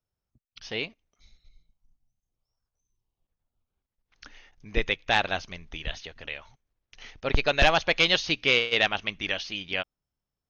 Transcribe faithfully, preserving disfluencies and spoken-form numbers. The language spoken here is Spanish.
¿Sí? Detectar las mentiras, yo creo. Porque cuando era más pequeño sí que era más mentirosillo.